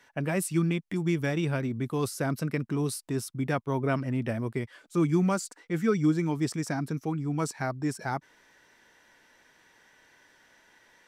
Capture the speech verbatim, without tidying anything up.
And guys, you need to be very hurry because Samsung can close this beta program anytime. Okay, so you must, if you're using obviously Samsung phone, you must have this app.